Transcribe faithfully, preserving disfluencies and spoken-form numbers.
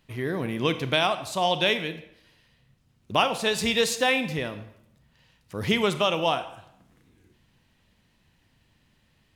here, when he looked about and saw David, the Bible says he disdained him, for he was but a what?